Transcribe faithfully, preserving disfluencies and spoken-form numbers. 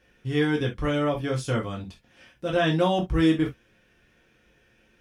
Hear the prayer of your servant, that I know pray before